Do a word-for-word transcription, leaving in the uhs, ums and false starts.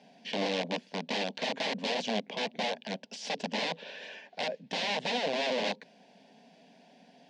Uh, with the Dale Coker, advisory partner at Citadel. Uh, Dale, very well.